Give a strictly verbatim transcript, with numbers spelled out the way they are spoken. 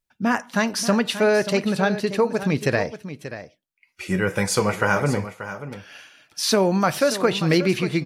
Matt, thanks so much for taking the time to talk with me today. Peter, thanks so much for having me. So my first question, maybe if you could